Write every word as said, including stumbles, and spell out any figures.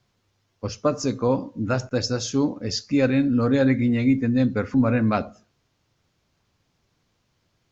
Ospatzeko, dasta ezazu ezkiaren lorearekin egiten den perfumearen bat.